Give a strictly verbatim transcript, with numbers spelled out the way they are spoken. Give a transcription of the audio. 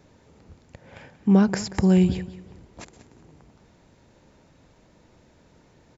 макс плей